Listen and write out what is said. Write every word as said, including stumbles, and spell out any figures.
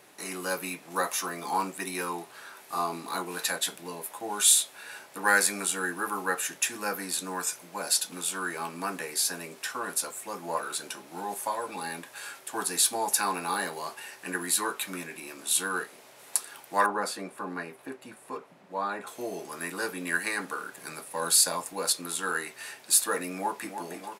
a levee rupturing on video. Um, I will attach it below, of course. The Rising Missouri River ruptured two levees northwest Missouri on Monday, sending torrents of floodwaters into rural farmland towards a small town in Iowa and a resort community in Missouri. Water rushing from a fifty foot wide hole in a levee near Hamburg in the far southwest Missouri is threatening more people